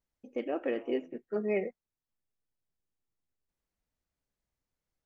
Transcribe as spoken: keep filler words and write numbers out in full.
Dice, no, pero tienes que escoger.